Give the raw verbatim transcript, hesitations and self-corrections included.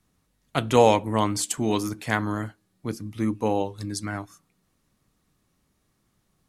A dog runs towards the camera with a blue ball in his mouth.